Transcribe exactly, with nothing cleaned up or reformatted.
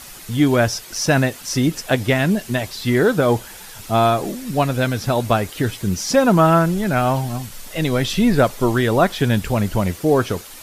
U S Senate seats again next year, though uh, one of them is held by Kyrsten Sinema, and, you know, well, anyway, she's up for re-election in twenty twenty-four. She'll